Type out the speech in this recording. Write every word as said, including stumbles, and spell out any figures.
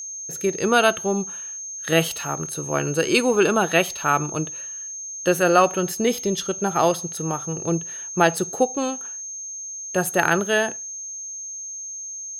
Es geht immer darum, Recht haben zu wollen. Unser Ego will immer Recht haben und das erlaubt uns nicht, den Schritt nach außen zu machen und mal zu gucken, dass der andere